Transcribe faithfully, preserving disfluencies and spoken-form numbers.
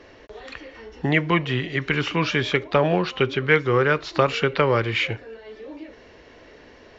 Не буди и прислушайся к тому, что тебе говорят старшие товарищи.